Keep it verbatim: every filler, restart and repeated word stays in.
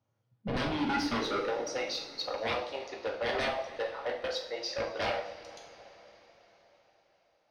Many research organizations are working to develop the hyperspatial drive.